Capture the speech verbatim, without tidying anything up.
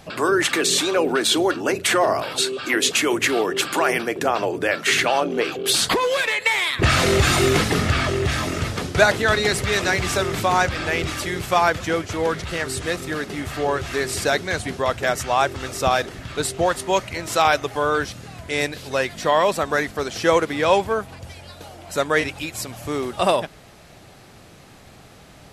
Burge Casino Resort, Lake Charles. Here's Joe George, Brian McDonald, and Sean Mapes. Who with it now? Back here on E S P N ninety-seven point five and ninety-two point five, Joe George, Cam Smith here with you for this segment as we broadcast live from inside the Sportsbook, inside Le Burge in Lake Charles. I'm ready for the show to be over because I'm ready to eat some food. Oh.